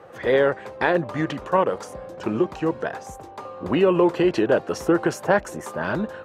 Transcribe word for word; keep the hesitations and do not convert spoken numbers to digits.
hair, and beauty products to look your best. We are located at the Circus Taxi stand,